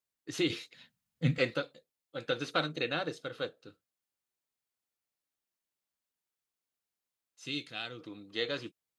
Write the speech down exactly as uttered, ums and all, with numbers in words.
Sí, en ento entonces para entrenar es perfecto. Sí, claro, tú llegas y